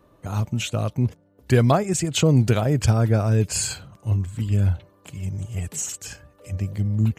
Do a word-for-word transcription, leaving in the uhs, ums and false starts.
Abend starten. Der Mai ist jetzt schon drei Tage alt und wir gehen jetzt in den gemütlichen